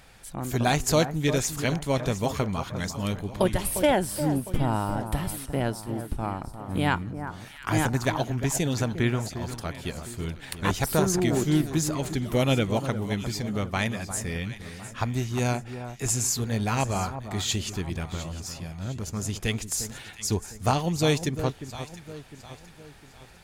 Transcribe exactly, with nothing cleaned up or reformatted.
Vielleicht sollten wir das Fremdwort der Woche machen als neue Rubrik. Oh, das wäre super. Das wäre super. Ja. Also damit wir auch ein bisschen unseren Bildungsauftrag hier erfüllen. Weil ich habe das Gefühl, bis auf den Burner der Woche, wo wir ein bisschen über Wein erzählen, haben wir hier, ist es so eine Laber-Geschichte wieder bei uns hier, ne? Dass man sich denkt, so, warum soll ich den Podcast...